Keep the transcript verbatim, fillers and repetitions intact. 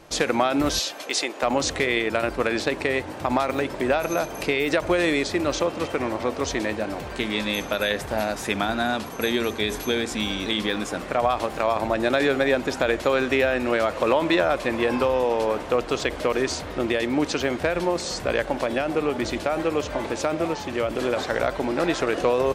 Hermanos, y sintamos que la naturaleza hay que amarla y cuidarla, que ella puede vivir sin nosotros, pero nosotros sin ella no. ¿Qué viene para esta semana, previo a lo que es jueves y, y viernes santo? Trabajo, trabajo. Mañana, Dios mediante, estaré todo el día en Nueva Colombia, atendiendo todos estos sectores donde hay muchos enfermos. Estaré acompañándolos, visitándolos, confesándolos y llevándoles la Sagrada Comunión y sobre todo